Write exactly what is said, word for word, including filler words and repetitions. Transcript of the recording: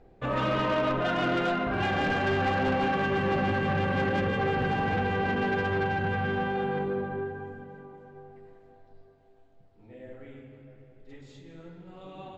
Mary, did you know